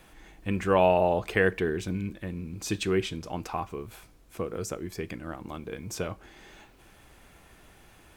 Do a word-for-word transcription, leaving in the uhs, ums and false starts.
and draw characters and, and situations on top of photos that we've taken around London. So